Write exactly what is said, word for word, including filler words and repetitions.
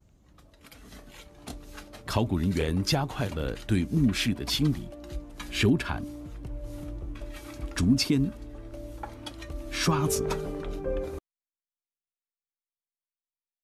考古人员加快了对墓室的清理，手铲、竹签、刷子。